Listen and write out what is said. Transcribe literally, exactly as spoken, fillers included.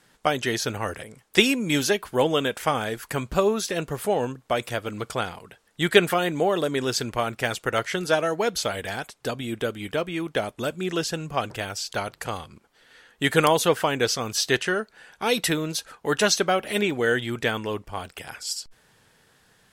by Jason Harding. Theme music, Rollin' at Five, composed and performed by Kevin MacLeod. You can find more Let Me Listen podcast productions at our website at w w w dot let me listen podcasts dot com. You can also find us on Stitcher, iTunes, or just about anywhere you download podcasts.